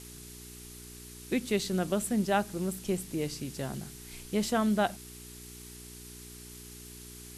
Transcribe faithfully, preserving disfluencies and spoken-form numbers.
Üç yaşına basınca aklımız kesti yaşayacağına. Yaşamda